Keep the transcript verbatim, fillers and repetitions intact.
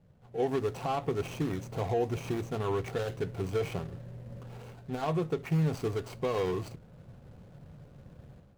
over the top of the sheath to hold the sheath in a retracted position. Now that the penis is exposed,